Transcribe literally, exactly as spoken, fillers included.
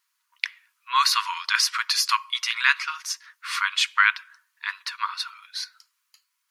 Most of all desperate to stop eating lentils, French bread, and tomatoes.